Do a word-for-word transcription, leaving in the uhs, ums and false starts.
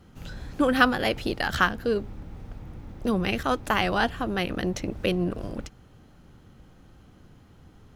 หนูทำอะไรผิดอะคะคือหนูไม่เข้าใจว่าทำไมมันถึงเป็นหนู